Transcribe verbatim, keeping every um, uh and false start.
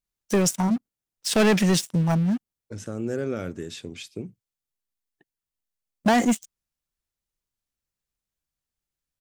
İstiyorsan sorabilirsin bana. E, Sen nerelerde yaşamıştın? Ben